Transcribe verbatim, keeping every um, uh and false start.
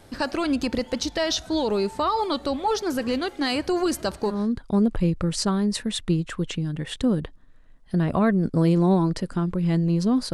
Мехатроники предпочитаешь флору и фауну, то можно заглянуть на эту выставку. On the paper signs for speech which he understood, and I ardently longed to comprehend these also.